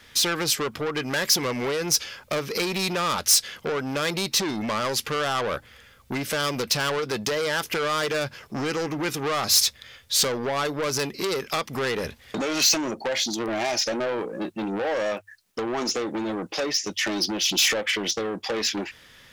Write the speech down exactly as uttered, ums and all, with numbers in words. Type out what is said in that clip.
Service reported maximum winds of eighty knots, or ninety-two miles per hour. We found the tower the day after Ida riddled with rust. So why wasn't it upgraded? Those are some of the questions we're going to ask. I know in, in Laura, the ones that when they replaced the transmission structures, they were replaced with